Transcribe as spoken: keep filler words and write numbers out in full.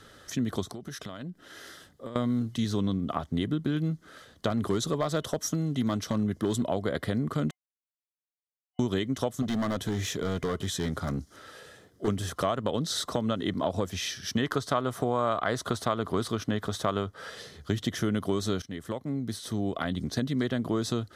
viel mikroskopisch klein, ähm, die so eine Art Nebel bilden. Dann größere Wassertropfen, die man schon mit bloßem Auge erkennen könnte. Regentropfen, die man natürlich äh, deutlich sehen kann. Und gerade bei uns kommen dann eben auch häufig Schneekristalle vor, Eiskristalle, größere Schneekristalle, richtig schöne große Schneeflocken bis zu einigen Zentimetern Größe.